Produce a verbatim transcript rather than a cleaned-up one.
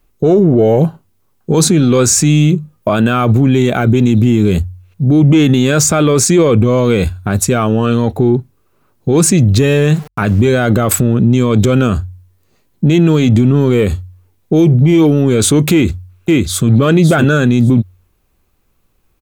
ó wọ̀ ọ́ ó sì lọ sí ọ̀nà abúlé abínibí rẹ̀. Gbogbo ènìyàn sá lọ sí ọ̀dọ̀ rẹ̀ àti àwọn ẹranko. Ó sì jẹ́ àgbéraga fún ní ọjọ́ náà. Nínú ìdùnnú rẹ̀, ó gbé ohùn rẹ̀ sókè, ṣùgbọ́n nígbà náà ni gbogbo